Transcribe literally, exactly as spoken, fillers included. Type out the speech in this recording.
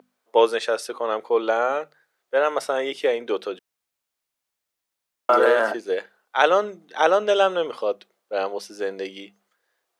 بازنشسته کنم کلا، برم مثلا یکی از این دوتا چیزه. الان الان دلم نمیخواد برم واسه زندگی،